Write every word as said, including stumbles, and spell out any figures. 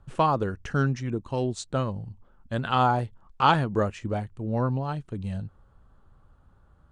father turned you to cold stone, and I, I have brought you back to warm life again.